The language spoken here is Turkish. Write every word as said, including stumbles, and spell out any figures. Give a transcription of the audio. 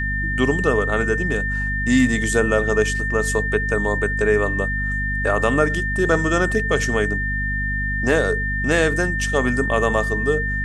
durumu da var. Hani dedim ya, iyiydi, güzeldi arkadaşlıklar, sohbetler, muhabbetler, eyvallah. E adamlar gitti, ben bu dönem tek başımaydım. Ne ne evden çıkabildim adam akıllı,